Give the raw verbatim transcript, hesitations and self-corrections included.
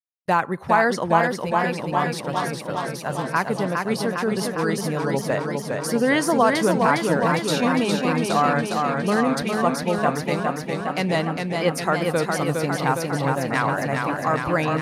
That requires, that requires a lot of thinking, a lot of stretches of focus. As an academic researcher, this worries me a little bit. So there is a lot to unpack here. And the two main things are learning to be flexible with everything, and then it's hard to focus on the same task for more than an hour. And I think our brain